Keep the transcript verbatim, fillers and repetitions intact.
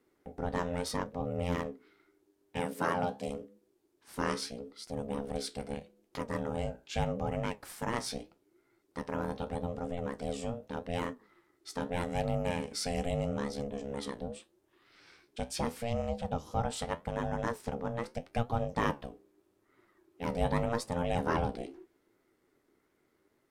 Πρώτα μέσα από μια ευάλωτη φάση στην οποία βρίσκεται, κατανοεί και μπορεί να εκφράσει τα πράγματα τα οποία τον προβληματίζουν, τα οποία, στα οποία δεν είναι σε ειρήνη μαζί τους μέσα τους, και έτσι αφήνει και το χώρο σε κάποιον άλλον άνθρωπο να έρθει πιο κοντά του. Γιατί όταν είμαστε όλοι ευάλωτοι,